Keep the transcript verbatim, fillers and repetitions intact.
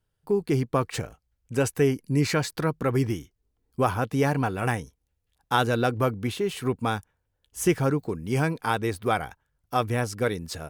को केही पक्ष, जस्तै निशस्त्र प्रविधि वा हतियारमा लडाइँ, आज लगभग विशेष रूपमा सिखहरूको निहङ आदेशद्वारा अभ्यास गरिन्छ।